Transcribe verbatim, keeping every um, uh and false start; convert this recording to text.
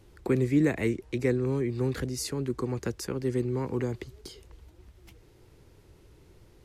Gwenville a également une longue tradition de commentateur d'événements olympiques.